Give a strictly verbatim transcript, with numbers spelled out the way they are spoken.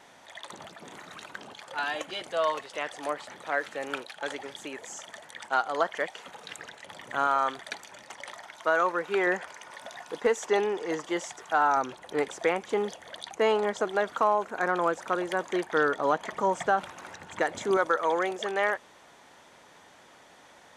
I did, though, just add some more parts, and as you can see, it's uh, electric. Um, but over here, the piston is just um, an expansion thing or something I've called. I don't know what it's called exactly for electrical stuff. It's got two rubber O-rings in there.